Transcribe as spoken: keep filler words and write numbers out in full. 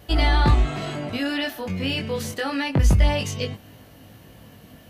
Now, beautiful people still make mistakes. It